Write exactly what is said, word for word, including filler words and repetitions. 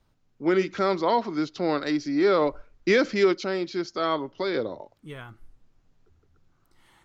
when he comes off of this torn A C L, if he'll change his style of play at all. Yeah.